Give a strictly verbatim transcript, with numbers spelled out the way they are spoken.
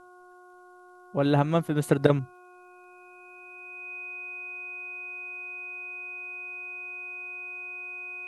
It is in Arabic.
ولا همام في امستردام؟